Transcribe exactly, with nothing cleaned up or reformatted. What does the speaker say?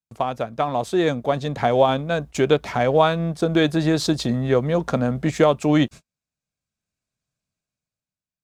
发展，当然老师也很关心台湾，那觉得台湾针对这些事情有没有可能必须要注意？